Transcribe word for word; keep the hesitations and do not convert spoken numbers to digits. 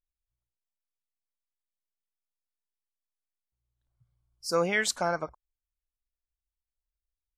So here's kind of a